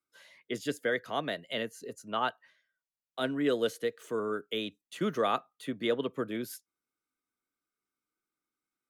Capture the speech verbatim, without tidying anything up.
is just very common, and it's it's not unrealistic for a two drop to be able to produce